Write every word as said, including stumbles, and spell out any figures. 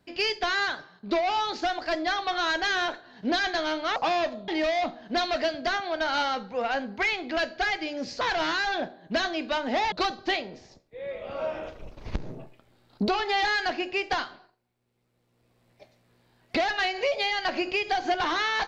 Kita doon sa kanyang mga anak na nangangako na magandang na, uh, and bring glad tidings, saral ng Ebanghelyo, good things. Doon niya yan nakikita. Kaya nga hindi niya yan nakikita sa lahat